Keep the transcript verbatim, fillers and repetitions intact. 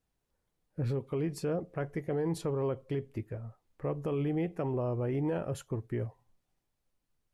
Es localitza pràcticament sobre l'eclíptica, prop del límit amb la veïna Escorpió.